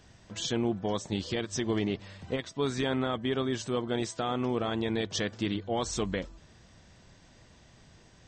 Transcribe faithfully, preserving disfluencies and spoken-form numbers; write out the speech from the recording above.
u Bosni i Hercegovini. Eksplozija na biralištu u Afganistanu, ranjene četiri osobe.